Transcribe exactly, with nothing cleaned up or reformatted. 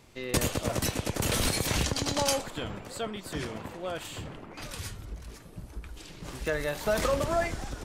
Yeah. Smoked him. seventy-two. Flesh. He's got a guy sniper on the right.